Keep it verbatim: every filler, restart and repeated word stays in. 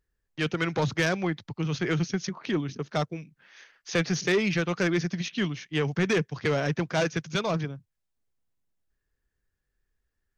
E eu também não posso ganhar muito, porque eu sou, eu sou cento e cinco quilos. Se eu ficar com cento e seis, já tô com a cento e vinte quilos. E eu vou perder, porque aí tem um cara de cento e dezenove, né?